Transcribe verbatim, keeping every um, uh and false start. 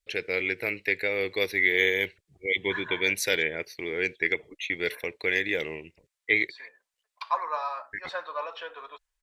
Cioè, tra le tante ca- cose che avrei potuto pensare, assolutamente Cappuccì per Falconeria non... E... Sì. Allora, io sento dall'accento che tu